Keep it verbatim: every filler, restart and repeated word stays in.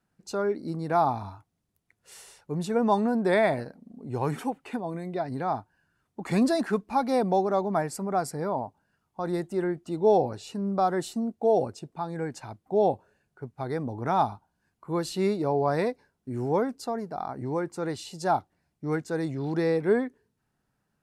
절이니라. 음식을 먹는데 여유롭게 먹는 게 아니라 굉장히 급하게 먹으라고 말씀을 하세요. 허리에 띠를 띠고 신발을 신고 지팡이를 잡고 급하게 먹으라. 그것이 여호와의 유월절이다. 유월절의 시작, 유월절의 유래를